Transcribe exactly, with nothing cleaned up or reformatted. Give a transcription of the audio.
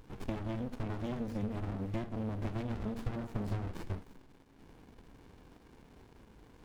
Hingegen tolerieren sie in ihrer Umgebung nur geringe Anteile von Sauerstoff.